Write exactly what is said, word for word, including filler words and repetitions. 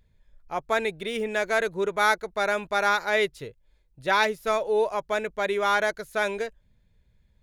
अपन गृहनगर घुरबाक परम्परा अछि, जाहिसँ ओ अपन परिवारक सङ्ग